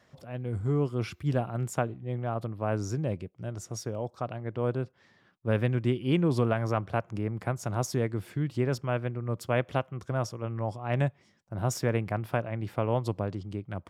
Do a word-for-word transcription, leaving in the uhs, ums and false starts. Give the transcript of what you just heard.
eine höhere Spieleranzahl in irgendeiner Art und Weise Sinn ergibt, ne? Das hast du ja auch gerade angedeutet, weil wenn du dir eh nur so langsam Platten geben kannst, dann hast du ja gefühlt jedes Mal, wenn du nur zwei Platten drin hast oder nur noch eine, dann hast du ja den Gunfight eigentlich verloren, sobald dich 'n Gegner